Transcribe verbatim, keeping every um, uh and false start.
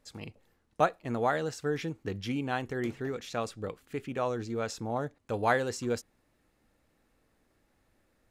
It's me. But in the wireless version, the G nine thirty-three, which sells for about fifty dollars U S more, the wireless U S